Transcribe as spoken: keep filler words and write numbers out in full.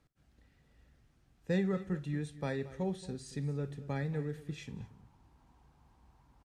They reproduce by a process similar to binary fission.